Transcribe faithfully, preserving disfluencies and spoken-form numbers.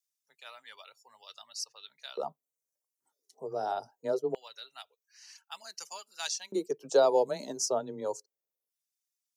فکر کردم یا برای خانواده‌ام استفاده می‌کردم و نیاز به مبادله نبود. اما اتفاق قشنگی که تو جوامع انسانی میفته